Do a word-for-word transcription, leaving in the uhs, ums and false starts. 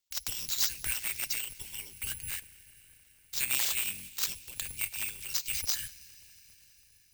Z toho, co jsem právě viděl, pomalu bledne. Přemýšlím, co ode mě Io vlastně chce.